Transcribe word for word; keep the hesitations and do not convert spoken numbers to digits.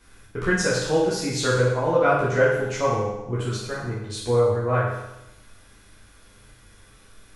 The princess told the sea serpent all about the dreadful trouble which was threatening to spoil her life.